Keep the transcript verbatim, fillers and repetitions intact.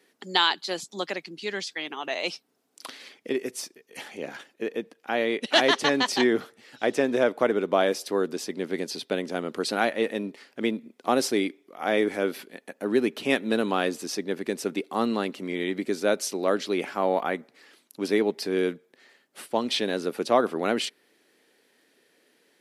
not just look at a computer screen all day. It, it's yeah. It, it I I tend to I tend to have quite a bit of bias toward the significance of spending time in person. I and I mean honestly, I have I really can't minimize the significance of the online community because that's largely how I was able to function as a photographer. When I was